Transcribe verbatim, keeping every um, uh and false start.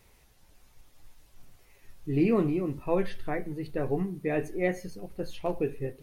Leonie und Paul streiten sich darum, wer als Erstes auf das Schaukelpferd